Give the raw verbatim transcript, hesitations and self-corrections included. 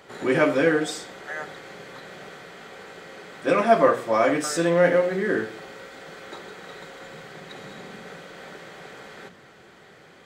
We have theirs. Yeah. They don't have our flag. It's sitting right over here.